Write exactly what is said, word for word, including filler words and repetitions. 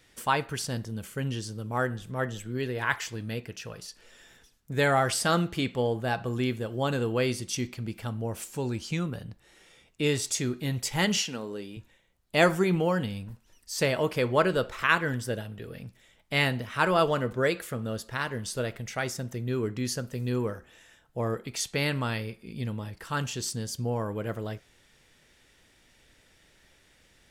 five percent in the fringes and the margins, margins really actually make a choice. There are some people that believe that one of the ways that you can become more fully human is to intentionally every morning say, okay, what are the patterns that I'm doing? And how do I want to break from those patterns so that I can try something new or do something new or or expand my, you know, my consciousness more or whatever like